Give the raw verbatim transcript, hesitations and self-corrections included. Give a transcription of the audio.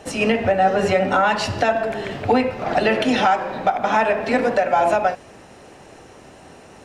Seen it when I was young. आज तक वो एक लड़की हाथ बाहर रखती है और वो दरवाजा बंद